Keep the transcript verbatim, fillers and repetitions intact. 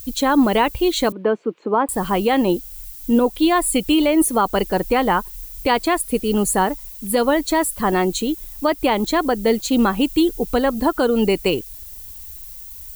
च्या मराठी शब्द सुचवा सहाय्याने नोकिया सिटीलेन्स वापरकर्त्याला त्याच्या स्थितीनुसार जवळच्या स्थानांची व त्यांच्याबद्दलची माहिती उपलब्ध करून देते.